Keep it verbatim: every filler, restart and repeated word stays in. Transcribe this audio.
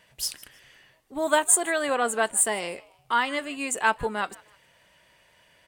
Well, that's literally what I was about to say. I never use Apple Maps.